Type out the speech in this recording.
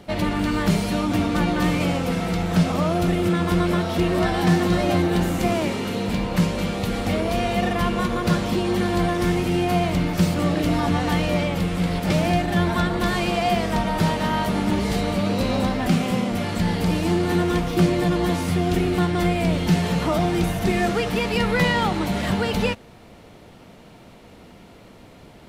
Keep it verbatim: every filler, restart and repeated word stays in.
Holy Spirit, we give you room. We give